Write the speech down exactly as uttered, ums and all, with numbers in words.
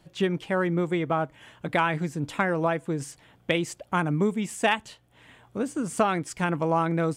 Jim Carrey movie about a guy whose entire life was based on a movie set. Well, this is a song that's kind of along those